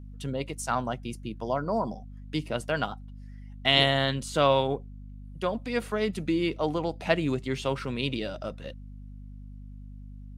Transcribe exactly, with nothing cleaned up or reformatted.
to make it sound like these people are normal, because they're not. And so don't be afraid to be a little petty with your social media a bit.